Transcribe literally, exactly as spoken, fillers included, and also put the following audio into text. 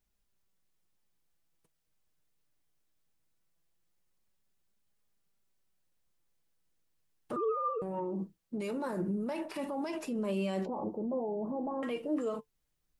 Ờ, nếu mà make hay không make thì mày à, chọn cái màu hai ba đấy cũng được.